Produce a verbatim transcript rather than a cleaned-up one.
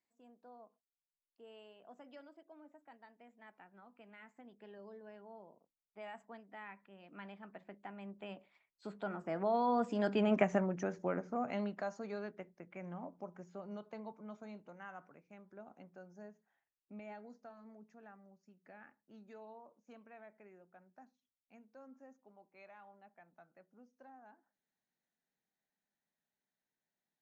siento que, o sea, yo no sé cómo esas cantantes natas, ¿no? Que nacen y que luego, luego te das cuenta que manejan perfectamente sus tonos de voz y no tienen que hacer mucho esfuerzo. En mi caso yo detecté que no, porque so- no tengo, no soy entonada, por ejemplo. Entonces me ha gustado mucho la música y yo siempre había querido cantar. Entonces, como que era una cantante frustrada,